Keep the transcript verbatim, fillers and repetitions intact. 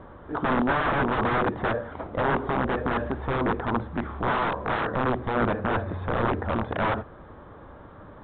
become more related to anything that necessarily comes before or anything that necessarily comes after.